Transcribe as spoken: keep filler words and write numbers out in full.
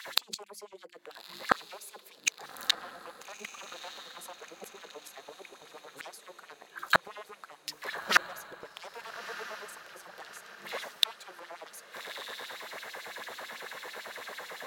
și ceruse judecătoare și de serviciu.